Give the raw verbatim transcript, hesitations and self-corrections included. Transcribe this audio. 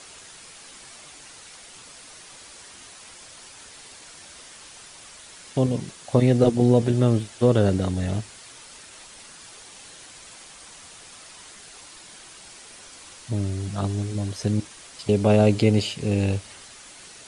Onu Konya'da bulabilmemiz zor herhalde ama ya. Hmm, anladım. Senin şey bayağı geniş. e,